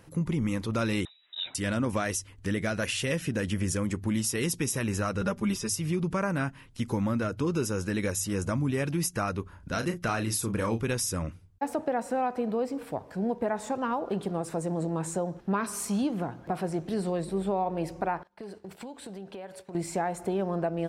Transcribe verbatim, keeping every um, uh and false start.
cumprimento da lei. Ciana Novaes, delegada-chefe da Divisão de Polícia Especializada da Polícia Civil do Paraná, que comanda todas as delegacias da mulher do Estado, dá detalhes sobre a operação. Essa operação ela tem dois enfoques. Um operacional, em que nós fazemos uma ação massiva para fazer prisões dos homens, para que o fluxo de inquéritos policiais tenha um andamento